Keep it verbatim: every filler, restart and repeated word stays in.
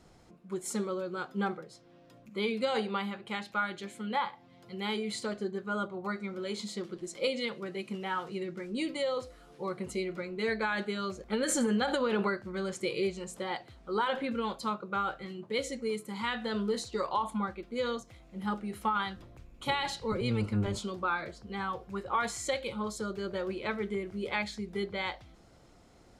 with similar numbers. There you go. You might have a cash buyer just from that. And now you start to develop a working relationship with this agent where they can now either bring you deals or continue to bring their guy deals. And this is another way to work with real estate agents that a lot of people don't talk about, and basically is to have them list your off-market deals and help you find cash or even mm-hmm. conventional buyers. Now, with our second wholesale deal that we ever did, we actually did that